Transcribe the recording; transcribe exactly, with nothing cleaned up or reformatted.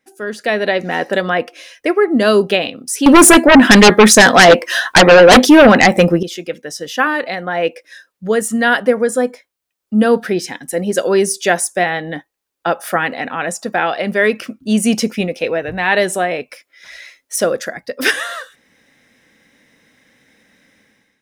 First guy that I've met that I'm like, there were no games. He was like one hundred percent like, I really like you and I think we should give this a shot. And like, was not, there was like no pretense. And he's always just been upfront and honest about and very c- easy to communicate with. And that is like so attractive.